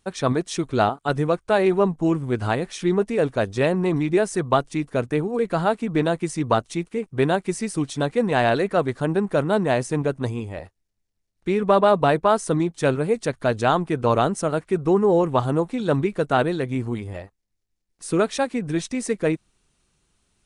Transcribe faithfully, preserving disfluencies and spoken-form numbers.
अमित शुक्ला, अधिवक्ता एवं पूर्व विधायक श्रीमती अलका जैन ने मीडिया से बातचीत करते हुए कहा कि बिना किसी बातचीत के, बिना किसी सूचना के न्यायालय का विखंडन करना न्यायसंगत नहीं है। पीरबाबा बाईपास समीप चल रहे चक्का जाम के दौरान सड़क के दोनों ओर वाहनों की लंबी कतारें लगी हुई है। सुरक्षा की दृष्टि से कई